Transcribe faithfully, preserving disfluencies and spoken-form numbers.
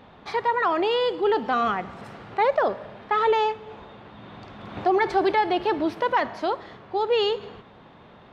সাথে আমার অনেকগুলো দাঁড়, তাই তো? তাহলে তোমরা ছবিটা দেখে বুঝতে পারছো কবি